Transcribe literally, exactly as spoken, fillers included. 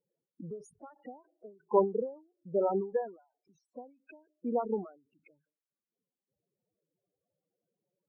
Destaca el conreu de la novel·la històrica i la romàntica.